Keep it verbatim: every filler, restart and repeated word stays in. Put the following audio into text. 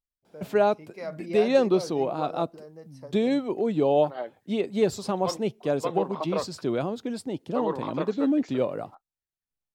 För att det är ju ändå så att du och jag, Jesus han var snickare, så what would Jesus do? Han skulle snickra någonting, men det behöver man inte göra.